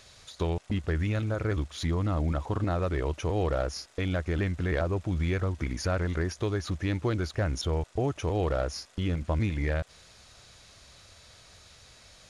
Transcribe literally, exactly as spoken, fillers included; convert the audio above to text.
y pedían la reducción a una jornada de ocho horas, en la que el empleado pudiera utilizar el resto de su tiempo en descanso, ocho horas, y en familia.